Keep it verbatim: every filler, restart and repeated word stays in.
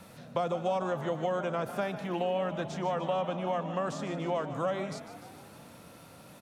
by the water of your word. And I thank you, Lord, that you are love and you are mercy and you are grace.